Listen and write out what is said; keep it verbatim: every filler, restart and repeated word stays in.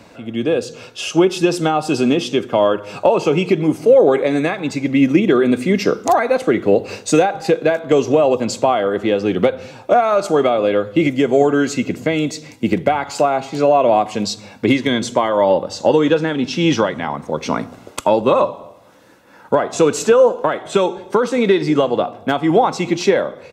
He could do this. Switch this mouse's initiative card. Oh, so he could move forward, and then that means he could be leader in the future. All right, that's pretty cool. So that that goes well with Inspire if he has leader. But uh, let's worry about it later. He could give orders. He could feint. He could backslash. He's a lot of options, but he's going to inspire all of us. Although he doesn't have any cheese right now, unfortunately. Although, right, so it's still, all right, so first thing he did is he leveled up. Now, if he wants, he could share.